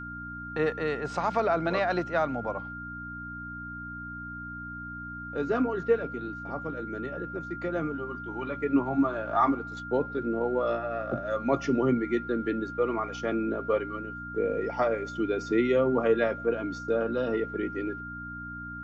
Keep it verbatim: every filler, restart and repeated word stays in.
الصحافة الألمانية قالت إيه على المباراة؟ زي ما قلت لك الصحافة الألمانية قالت نفس الكلام اللي قلته لك، إن هم عملت سبوت إن هو ماتش مهم جدا بالنسبة لهم علشان بايرن ميونخ يحقق السداسية، وهيلاعب فرقة مش سهلة، هي فرقة